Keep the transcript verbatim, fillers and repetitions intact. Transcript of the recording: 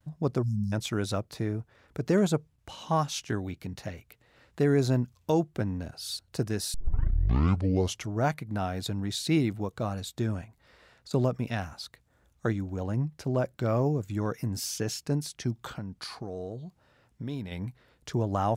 what the romancer is up to, but there is a posture we can take. There is an openness to this, enable us to recognize and receive what God is doing. So let me ask, are you willing to let go of your insistence to control, meaning to allow